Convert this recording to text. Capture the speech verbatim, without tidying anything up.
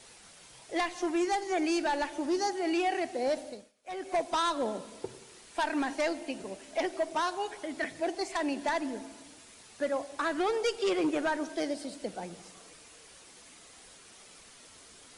Las subidas del I V A, las subidas del I R P F, el copago farmacéutico, el copago del transporte sanitario. Pero ¿a dónde quieren llevar ustedes este país?